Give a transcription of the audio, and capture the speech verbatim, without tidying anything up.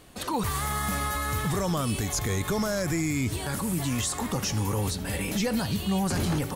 V romantickej komédii tak uvidíš skutočnú Rosemary. Žiadna hypnóza ti nepo...